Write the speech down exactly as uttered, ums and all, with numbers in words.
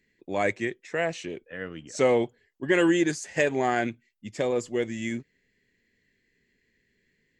like it, trash it. There we go. So we're going to read this headline. You tell us whether you